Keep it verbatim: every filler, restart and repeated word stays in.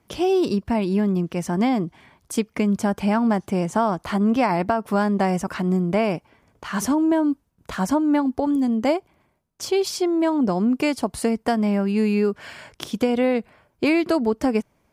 케이 이팔이오님께서는 집 근처 대형마트에서 단기 알바 구한다 해서 갔는데 다섯 명, 다섯 명 뽑는데 칠십 명 넘게 접수했다네요. 유유. 기대를 일도 못하겠,